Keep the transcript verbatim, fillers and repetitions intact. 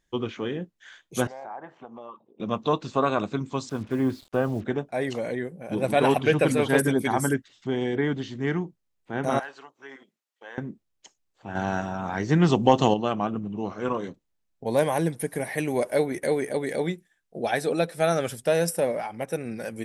سودا شويه. بس اشمعنى؟ عارف لما لما بتقعد تتفرج على فيلم فاست اند فيريوس فاهم وكده، ايوه ايوه، انا فعلا وتقعد حبيتها تشوف بسبب المشاهد فاست اللي اند فيريوس. اتعملت في ريو دي جانيرو، فاهم انا اه عايز اروح ريو، فاهم. فعايزين نظبطها والله يا معلم، نروح، ايه رايك؟ والله يا معلم، فكره حلوه قوي قوي قوي قوي. وعايز اقول لك فعلا انا شفتها يا اسطى عامه،